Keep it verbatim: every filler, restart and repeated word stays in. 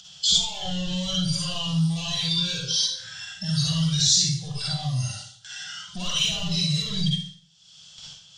Sorrow from my lips, and from the deceitful tongue. What shall be given to